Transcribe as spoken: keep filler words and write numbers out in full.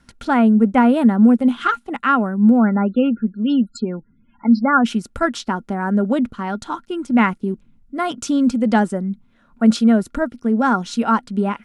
playing with Diana more than half an hour more than I gave her leave to, and now she's perched out there on the woodpile talking to Matthew, nineteen to the dozen, when she knows perfectly well she ought to be at